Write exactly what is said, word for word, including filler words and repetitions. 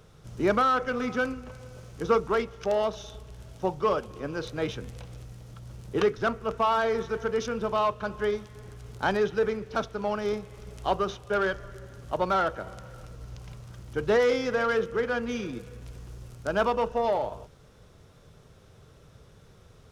The American Legion is a great force for good in this nation. It exemplifies the traditions of our country and is living testimony of the spirit of America. Today, there is greater need than ever before